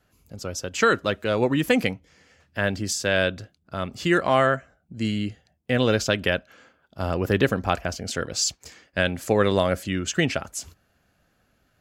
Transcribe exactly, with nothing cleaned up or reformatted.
And so I said, sure, like, uh, what were you thinking? And he said, um, here are the analytics I get uh, with a different podcasting service, and forwarded along a few screenshots.